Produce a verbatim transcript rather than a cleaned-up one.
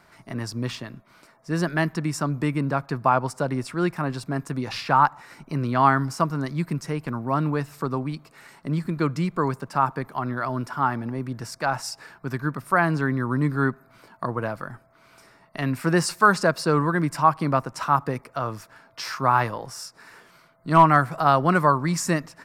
and his mission. This isn't meant to be some big inductive Bible study. It's really kind of just meant to be a shot in the arm, something that you can take and run with for the week, and you can go deeper with the topic on your own time and maybe discuss with a group of friends or in your Renew group or whatever. And for this first episode, we're going to be talking about the topic of trials. You know, on our uh, one of our recent